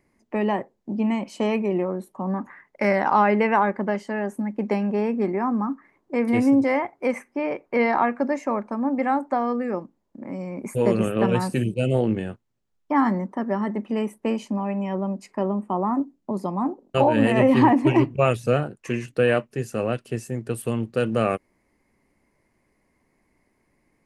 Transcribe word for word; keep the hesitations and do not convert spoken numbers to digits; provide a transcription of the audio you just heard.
Böyle yine şeye geliyoruz, konu e, aile ve arkadaşlar arasındaki dengeye geliyor ama Kesin. evlenince eski e, arkadaş ortamı biraz dağılıyor e, ister Doğru. O istemez. eski düzen olmuyor. Yani tabii hadi PlayStation oynayalım çıkalım falan, o zaman Tabii olmuyor hele ki yani. çocuk varsa, çocuk da yaptıysalar kesinlikle sorumlulukları da